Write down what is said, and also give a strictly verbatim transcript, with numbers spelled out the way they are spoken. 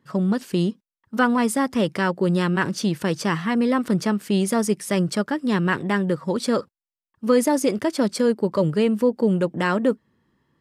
không mất phí. Và ngoài ra thẻ cào của nhà mạng chỉ phải trả hai mươi lăm phần trăm phí giao dịch dành cho các nhà mạng đang được hỗ trợ. Với giao diện các trò chơi của cổng game vô cùng độc đáo được